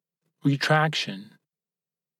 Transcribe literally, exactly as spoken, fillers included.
retraction,